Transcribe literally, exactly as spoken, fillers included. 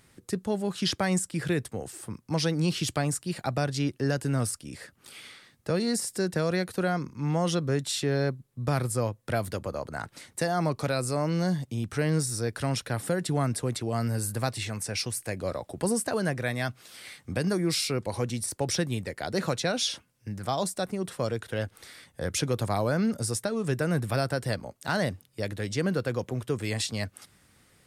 typowo hiszpańskich rytmów. Może nie hiszpańskich, a bardziej latynoskich. To jest teoria, która może być bardzo prawdopodobna. Te Amo Corazon i Prince z krążka trzydzieści jeden dwadzieścia jeden z dwa tysiące szóstego roku. Pozostałe nagrania będą już pochodzić z poprzedniej dekady, chociaż dwa ostatnie utwory, które przygotowałem, zostały wydane dwa lata temu. Ale jak dojdziemy do tego punktu, wyjaśnię,